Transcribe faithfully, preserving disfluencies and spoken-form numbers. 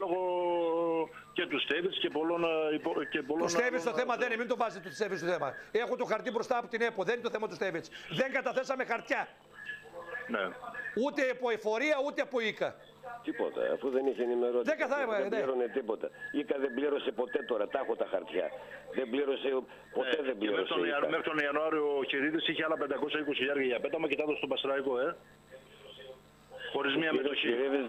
λόγω και του Στέβιτς και πολλών. Και πολλών του Στέβιτς το θέμα δεν είναι, μην το βάζετε του Στέβιτς το θέμα. Έχω το χαρτί μπροστά από την ΕΠΟ, δεν είναι το θέμα του Στέβιτς. Δεν καταθέσαμε χαρτιά. Ναι. Ούτε από εφορία ούτε από ΙΚΑ. Τίποτα, αφού δεν είχε ενημερώτη. Δεν, δεν πλήρωνε ναι. τίποτα. ΙΚΑ δεν πλήρωσε ποτέ τώρα, τα έχω τα χαρτιά. Δεν πλήρωσε, ποτέ ναι. δεν πλήρωσε. Μέχρι τον, μέχρι τον Ιανουάριο ο Χερίδης είχε άλλα πεντακόσια είκοσι χιλιάδες για πέταμα και τα έδωσε στον Πασραϊκό, ε. Χωρίς μία μετοχή. Ο Χερίδης